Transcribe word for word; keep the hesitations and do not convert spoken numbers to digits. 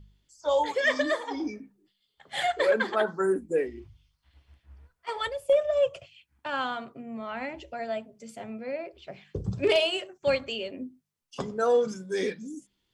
So easy. When's my birthday? I want to say like um March or like December. Sure. May fourteenth. She knows this.